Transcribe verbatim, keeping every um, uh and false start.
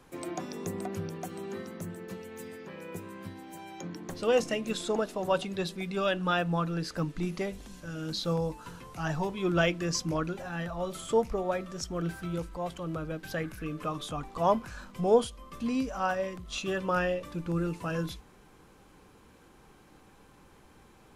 So guys, thank you so much for watching this video, and my model is completed. Uh, so I hope you like this model. I also provide this model free of cost on my website frame talks dot com. Mostly I share my tutorial files